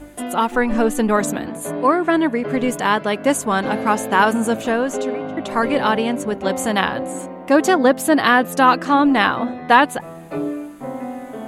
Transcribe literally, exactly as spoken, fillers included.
offering host endorsements, or run a reproduced ad like this one across thousands of shows to reach your target audience with Libsyn Ads. Go to libsyn ads dot com now. That's